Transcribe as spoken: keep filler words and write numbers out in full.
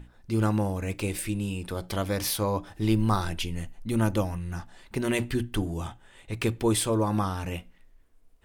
di un amore che è finito attraverso l'immagine di una donna che non è più tua e che puoi solo amare